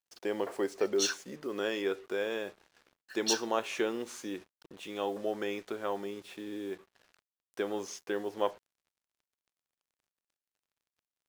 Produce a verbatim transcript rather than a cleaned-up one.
sistema que foi estabelecido, né? E até temos uma chance de, em algum momento, realmente temos, termos uma